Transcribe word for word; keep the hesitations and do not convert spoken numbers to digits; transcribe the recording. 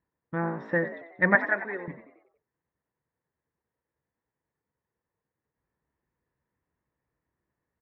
Ah, certo. É mais tranquilo.